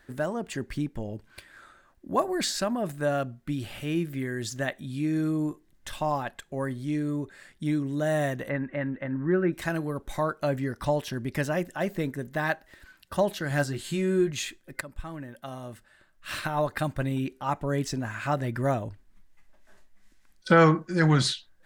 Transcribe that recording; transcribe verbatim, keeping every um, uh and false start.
developed your people, what were some of the behaviors that you taught or you you led and and and really kind of were part of your culture? Because I, I think that that culture has a huge component of how a company operates and how they grow. So there was